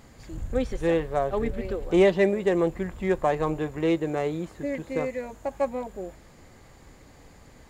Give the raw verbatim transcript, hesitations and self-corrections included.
Oui, c'est ça. Élevage. Ah oui, plutôt. Ouais. Et il n'y a jamais eu tellement de culture, par exemple de blé, de maïs, culture, ou tout ça? Pas, pas beaucoup.